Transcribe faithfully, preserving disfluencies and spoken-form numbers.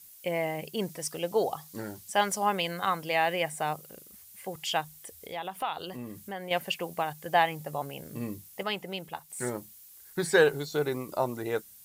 eh, inte skulle gå. Mm. Sen så har min andliga resa fortsatt i alla fall. Mm. Men jag förstod bara att det där inte var min, mm. det var inte min plats. Mm. Hur ser, hur ser din andlighet